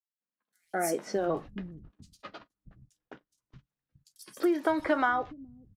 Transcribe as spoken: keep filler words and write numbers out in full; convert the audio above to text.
Alright, so... Please don't come out.